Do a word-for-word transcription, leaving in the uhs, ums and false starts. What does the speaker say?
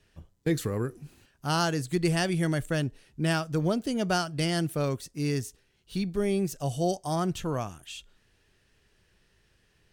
Thanks, Robert. Ah, it is good to have you here, my friend. Now, the one thing about Dan, folks, is he brings a whole entourage.